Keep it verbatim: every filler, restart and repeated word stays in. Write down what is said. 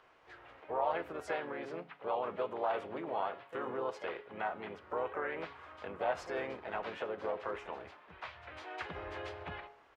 We're all here for the same reason. We all want to build the lives we want through real estate, and that means brokering, investing, and helping each other grow personally.